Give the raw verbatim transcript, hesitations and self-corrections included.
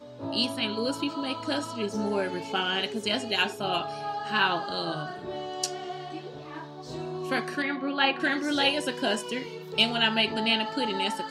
East Saint Louis people make custard is more refined. Because yesterday I saw how uh, for creme brulee, creme brulee is a custard. And when I make banana pudding, that's a